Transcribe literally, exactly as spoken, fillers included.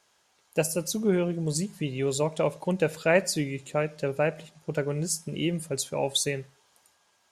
Das dazugehörige Musikvideo sorgte aufgrund der Freizügigkeit der weiblichen Protagonisten ebenfalls für Aufsehen.